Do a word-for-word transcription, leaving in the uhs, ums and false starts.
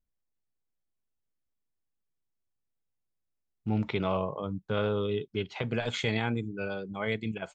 ممكن اه انت بتحب الاكشن يعني النوعيه دي من الافلام؟